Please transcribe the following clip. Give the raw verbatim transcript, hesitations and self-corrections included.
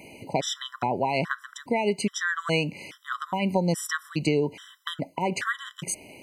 question about why I have gratitude journaling, mindfulness stuff we do. And I try to